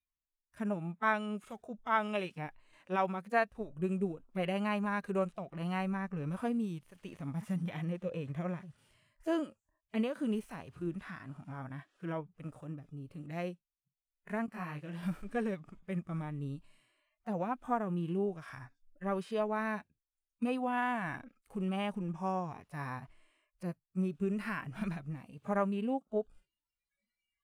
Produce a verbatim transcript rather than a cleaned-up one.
ขนมปังช็อกโกปังอะไรอย่างเงี้ยเรามักจะถูกดึงดูดไปได้ง่ายมากคือโดนตกได้ง่ายมากเลยไม่ค่อยมีสติสัมปชัญญะในตัวเองเท่าไหร่ซึ่งอันนี้ก็คือนิสัยพื้นฐานของเรานะคือเราเป็นคนแบบนี้ถึงได้ร่างกายก็เลยก็เลยเป็นประมาณนี้แต่ว่าพอเรามีลูกอะค่ะเราเชื่อว่าไม่ว่าคุณแม่คุณพ่อจะจะมีพื้นฐานมาแบบไหนพอเรามีลูกปุ๊บ